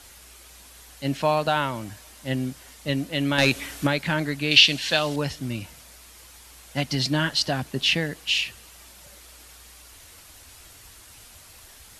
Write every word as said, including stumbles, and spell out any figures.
and fall down, and, and, and my, my congregation fell with me. That does not stop the church.